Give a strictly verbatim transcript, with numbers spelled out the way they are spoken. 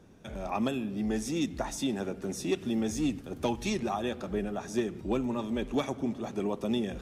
عمل لمزيد تحسين هذا التنسيق، لمزيد توطيد العلاقة بين الأحزاب والمنظمات وحكومة الوحدة الوطنية